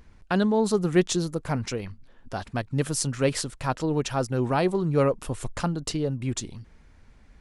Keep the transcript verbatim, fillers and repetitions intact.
Animals are the riches of the country, that magnificent race of cattle which has no rival in Europe for fecundity and beauty.